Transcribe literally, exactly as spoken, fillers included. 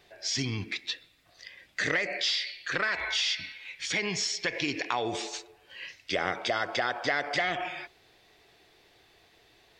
singt. Kretsch, kratsch, Fenster geht auf. Klar, klar, klar, klar, klar.